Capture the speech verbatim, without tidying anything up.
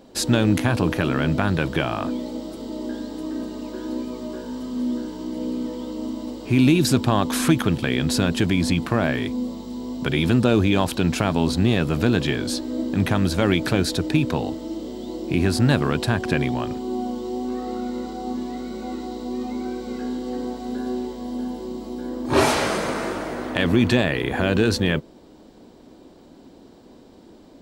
known cattle killer in Bandhavgarh. He leaves the park frequently in search of easy prey, but even though he often travels near the villages and comes very close to people, he has never attacked anyone. Every day, herders near